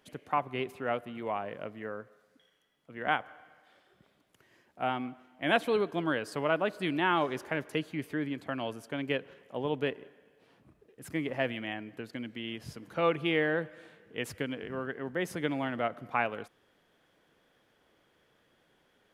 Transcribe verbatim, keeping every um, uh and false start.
to propagate throughout the U I of your, of your app. Um, and that's really what Glimmer is. So what I'd like to do now is kind of take you through the internals. It's going to get a little bit, it's going to get heavy, man. There's going to be some code here. It's going to, we're, we're basically going to learn about compilers.